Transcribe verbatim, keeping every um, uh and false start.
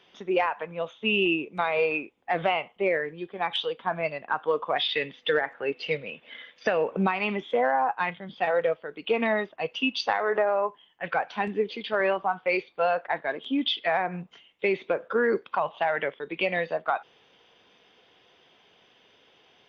to the app and you'll see my event there, and you can actually come in and upload questions directly to me. So my name is Sarah. I'm from Sourdough for Beginners. I teach sourdough. I've got tons of tutorials on Facebook. I've got a huge um, Facebook group called Sourdough for Beginners. I've got